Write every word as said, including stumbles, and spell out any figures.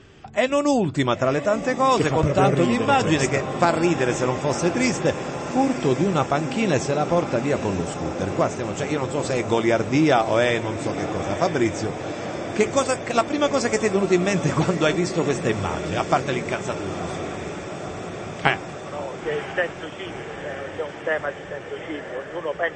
E non ultima tra le tante cose, con tanto di immagine che fa ridere se non fosse triste, furto di una panchina e se la porta via con lo scooter. Qua stiamo, cioè io non so se è goliardia o è non so che cosa. Fabrizio, che cosa, la prima cosa che ti è venuta in mente quando hai visto questa immagine, a parte l'incazzatura? Eh. No, che il senso civico, c'è un tema di senso civico, ognuno pensa